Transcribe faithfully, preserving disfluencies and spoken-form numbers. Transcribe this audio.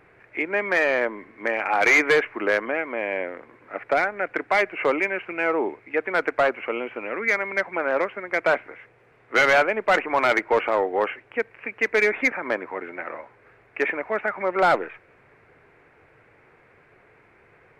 Είναι με, με αρίδες που λέμε, με αυτά, να τρυπάει τους σωλήνες του νερού. Γιατί να τρυπάει τους σωλήνες του νερού? Για να μην έχουμε νερό στην εγκατάσταση. Βέβαια δεν υπάρχει μοναδικός αγωγός και, και η περιοχή θα μένει χωρίς νερό. Και συνεχώς θα έχουμε βλάβες.